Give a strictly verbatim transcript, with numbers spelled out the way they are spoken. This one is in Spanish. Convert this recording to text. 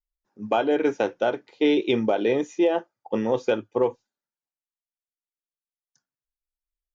Vale resaltar que en Valencia conoce al Prof.